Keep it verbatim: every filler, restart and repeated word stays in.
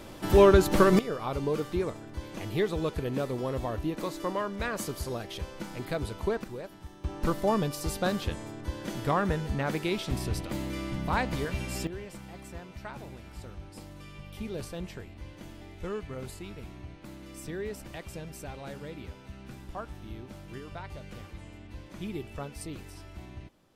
Florida's premier automotive dealer. And here's a look at another one of our vehicles from our massive selection, and comes equipped with performance suspension, Garmin navigation system, five-year Sirius X M travel link service, keyless entry, third row seating, Sirius X M satellite radio, park view rear backup camera, heated front seats,